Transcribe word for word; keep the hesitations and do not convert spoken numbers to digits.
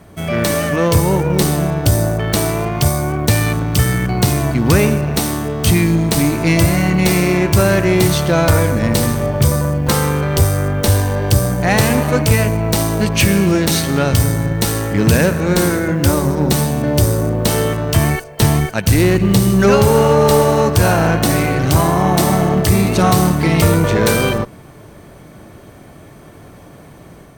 You wait to be anybody's darling and forget the truest love you'll ever know. I didn't know God made honky-tonk angels.